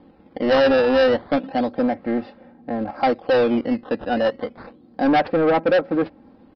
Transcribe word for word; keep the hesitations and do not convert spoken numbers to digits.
low to array of front panel connectors, and high quality inputs on outputs. And that's going to wrap it up for this